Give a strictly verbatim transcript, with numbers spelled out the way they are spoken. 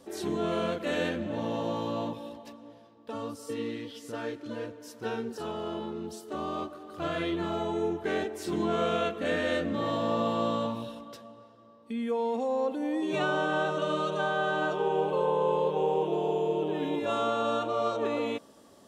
zugemacht, dass ich seit letzten Samstag kein Auge zugemacht. Ja, ja,